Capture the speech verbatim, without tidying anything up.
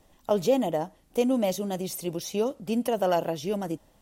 El gènere té només una distribució dintre de la regió mediterrània.